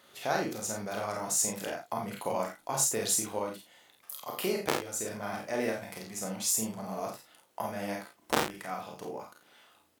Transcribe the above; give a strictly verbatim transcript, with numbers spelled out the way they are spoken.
Feljut az ember arra a szintre, amikor azt érzi, hogy a képei azért már elérnek egy bizonyos színvonalat, amelyek publikálhatóak.